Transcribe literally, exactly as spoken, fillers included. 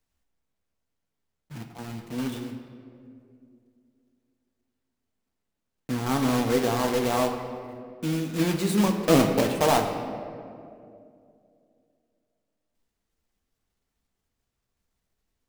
Ah, entendi. Ah, não, legal, legal. E, e me diz uma. Ah, pode falar.